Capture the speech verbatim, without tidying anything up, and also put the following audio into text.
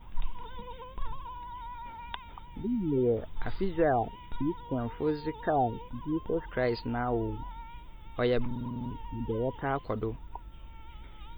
This Afija Christianfoɔ dze kaa Jesus Christ na wo ɔyɛ the water kodo.